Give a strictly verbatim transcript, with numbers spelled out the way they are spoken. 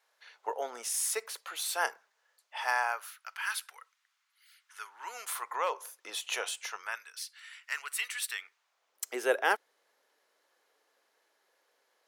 where only six percent have a passport. The room for growth is just tremendous. And what's interesting is that after